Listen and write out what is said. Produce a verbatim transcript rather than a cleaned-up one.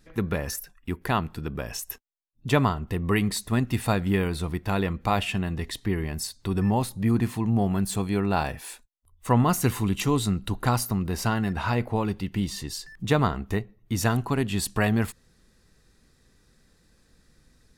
the best, you come to the best. Giamante brings twenty-five years of Italian passion and experience to the most beautiful moments of your life. From masterfully chosen to custom designed high-quality pieces, Giamante is Anchorage's premier